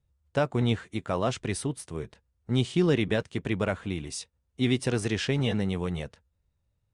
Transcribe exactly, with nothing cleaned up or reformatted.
Так у них и калаш присутствует, нехило ребятки прибарахлились, и ведь разрешения на него нет.